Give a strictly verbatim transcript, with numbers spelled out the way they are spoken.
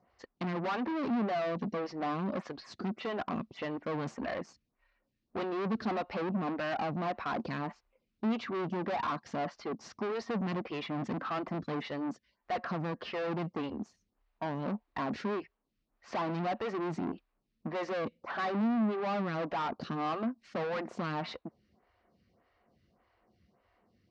and I wanted to let you know that there's now a subscription option for listeners. When you become a paid member of my podcast, each week you'll get access to exclusive meditations and contemplations that cover curated themes, all ad-free. Signing up is easy. Visit tinyurl.com forward slash